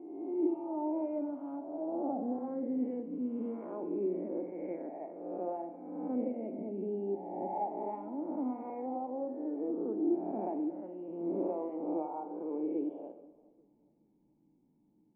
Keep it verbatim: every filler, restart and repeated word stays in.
Something that can be